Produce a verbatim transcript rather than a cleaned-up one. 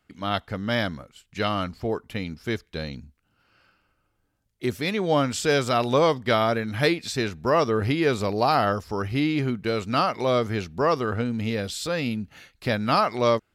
my commandments. John fourteen fifteen. If anyone says, I love God, and hates his brother, he is a liar, for he who does not love his brother whom he has seen cannot love